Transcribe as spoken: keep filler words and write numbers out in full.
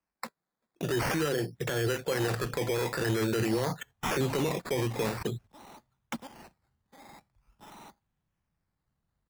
Desioaren eta debekuaren arteko borrokaren ondorioa sintoma fobikoa zen.